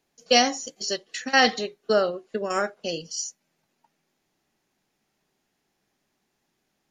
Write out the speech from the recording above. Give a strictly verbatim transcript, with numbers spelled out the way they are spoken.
His death is a tragic blow to our case.